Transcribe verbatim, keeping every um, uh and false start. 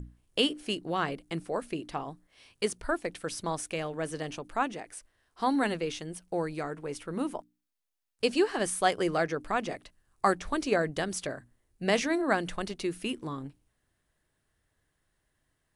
eight feet wide and four feet tall, is perfect for small-scale residential projects, home renovations, or yard waste removal. If you have a slightly larger project, our twenty-yard dumpster, measuring around twenty-two feet long,